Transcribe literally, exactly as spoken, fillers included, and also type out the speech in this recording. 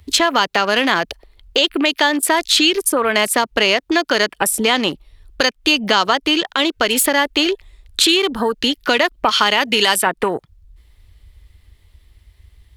च्या वातावरणात एकमेकांचा चीर चोरण्याचा प्रयत्न करत असल्याने प्रत्येक गावातील आणि परिसरातील चीरभोवती कडक पहारा दिला जातो.